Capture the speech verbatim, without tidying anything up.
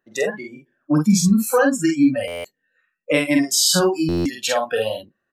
identity with these new friends that you made. And, and it's so easy to jump in